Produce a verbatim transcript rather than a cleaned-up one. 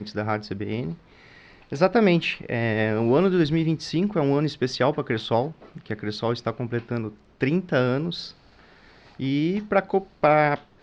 da Rádio C B N. Exatamente, é, o ano de dois mil e vinte e cinco é um ano especial para a Cressol, que a Cressol está completando trinta anos, e para